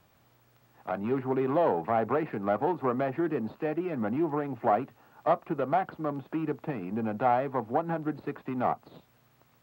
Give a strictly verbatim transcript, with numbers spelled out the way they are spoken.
Unusually low vibration levels were measured in steady and maneuvering flight up to the maximum speed obtained in a dive of one hundred sixty knots.